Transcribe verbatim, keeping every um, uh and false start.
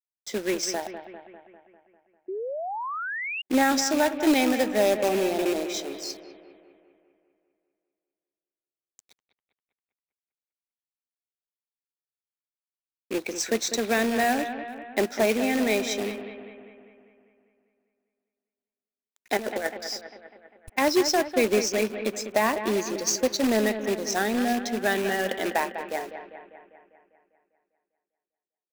to reset. Now select the name of the variable in the animations. You can switch to run mode and play the animation, and it works. As you saw previously, it's that easy to switch a mimic from design mode to run mode and back again.